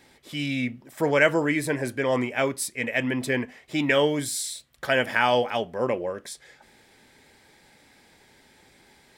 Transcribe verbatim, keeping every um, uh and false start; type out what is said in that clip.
He, for whatever reason, has been on the outs in Edmonton. He knows kind of how Alberta works.